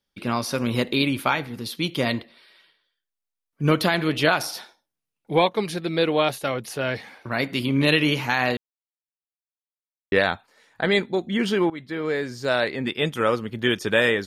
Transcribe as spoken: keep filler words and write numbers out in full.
And all of a sudden we hit eighty-five here this weekend. No time to adjust. Welcome to the Midwest, I would say. Right? The humidity has... Yeah. I mean, well, usually what we do is uh, in the intros, and we can do it today, is